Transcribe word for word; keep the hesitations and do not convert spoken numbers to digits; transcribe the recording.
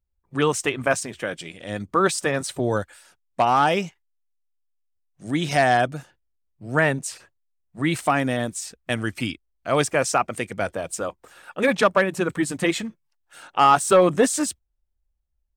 real estate investing strategy. And BRRRR stands for buy, rehab, rent, refinance, and repeat. I always got to stop and think about that. So I'm going to jump right into the presentation. Uh, so this is